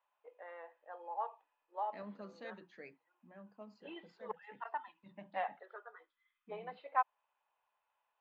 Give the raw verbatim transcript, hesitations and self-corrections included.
É, é Lopes, Lopes. É um conservatory. Não é um conservatory. Isso, exatamente. É, exatamente. E aí nós ficávamos